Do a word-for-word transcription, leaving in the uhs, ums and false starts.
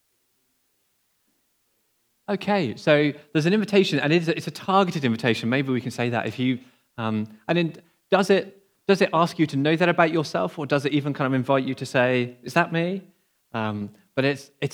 Okay, so there's an invitation, and it's a, it's a targeted invitation. Maybe we can say that. If you, um, and then does it does it ask you to know that about yourself, or does it even kind of invite you to say, "Is that me?" Um, but it's it's